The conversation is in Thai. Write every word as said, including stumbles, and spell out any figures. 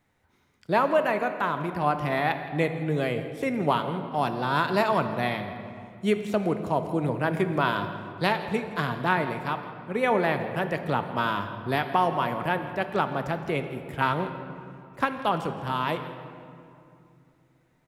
แล้วเมื่อใดก็ตามที่ท้อแท้เหน็ดเหนื่อยสิ้นหวังอ่อนล้าและอ่อนแรงหยิบสมุดขอบคุณของท่านขึ้นมาและพลิกอ่านได้เลยครับเรี่ยวแรงของท่านจะกลับมาและเป้าหมายของท่านจะกลับมาชัดเจนอีกครั้งขั้นตอนสุดท้าย